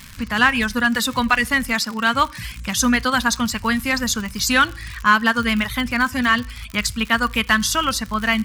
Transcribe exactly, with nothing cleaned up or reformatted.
hospitalarios. Durante su comparecencia ha asegurado que asume todas las consecuencias de su decisión, ha hablado de emergencia nacional y ha explicado que tan solo se podrá